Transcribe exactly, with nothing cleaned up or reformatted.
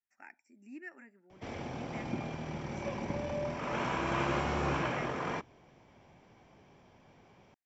fragt sie. Liebe oder Gewohnheit?